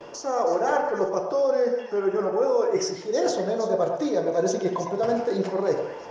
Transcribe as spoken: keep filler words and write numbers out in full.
A orar por los pastores, pero yo no puedo exigir eso, menos de partida. Me parece que es completamente incorrecto.